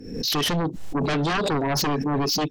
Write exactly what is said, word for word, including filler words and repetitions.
station उतर जाओ तो वहाँ से रिसीव